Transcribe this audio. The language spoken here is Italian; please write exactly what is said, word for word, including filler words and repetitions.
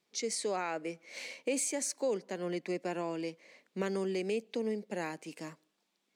soave. Essi ascoltano le tue parole, ma non le mettono in pratica.